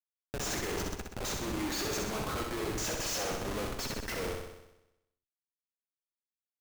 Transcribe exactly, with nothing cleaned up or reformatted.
investigate possible uses of microbial insecticide remote control.